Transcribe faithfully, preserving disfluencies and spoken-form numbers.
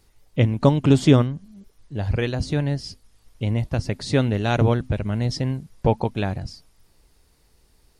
En conclusión, las relaciones en esta sección del árbol permanecen poco claras.